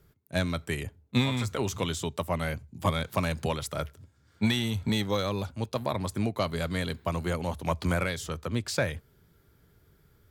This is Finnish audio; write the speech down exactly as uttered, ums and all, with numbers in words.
En mä tiedä. Mm. Onko se sitten uskollisuutta faneen, fane, faneen puolesta? Että... Niin, niin voi olla. Mutta varmasti mukavia, mielinpanuvia, unohtumattomia reissuja, että miksei?